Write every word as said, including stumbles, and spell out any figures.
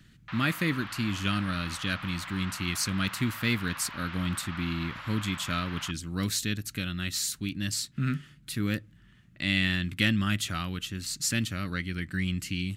My favorite tea genre is Japanese green tea, so my two favorites are going to be Hojicha, which is roasted. It's got a nice sweetness mm-hmm. to it. And Genmai cha, which is sencha, regular green tea.